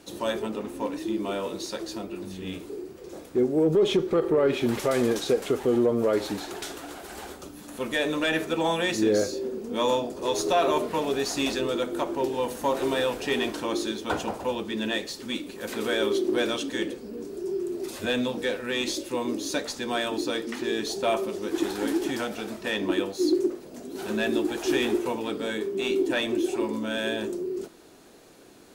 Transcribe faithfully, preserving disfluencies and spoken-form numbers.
It's five hundred forty-three mile and six hundred three. Yeah, well, what's your preparation, training, et cetera for the long races? For getting them ready for the long races? Yeah. Well, I'll, I'll start off probably this season with a couple of forty mile training crosses, which will probably be in the next week if the weather's, weather's good. Then they'll get raced from sixty miles out to Stafford, which is about two hundred and ten miles. And then they'll be trained probably about eight times from uh,